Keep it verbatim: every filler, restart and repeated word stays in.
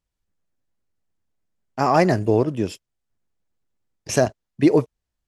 Ha, aynen doğru diyorsun. Mesela bir o